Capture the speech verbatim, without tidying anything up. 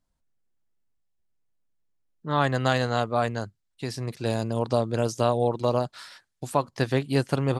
Aynen aynen abi aynen. Kesinlikle yani orada biraz daha oralara ufak tefek yatırım